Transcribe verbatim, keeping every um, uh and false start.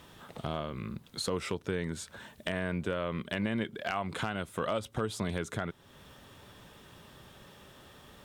um, social things, and um, and then it, the album kind of for us personally has kind of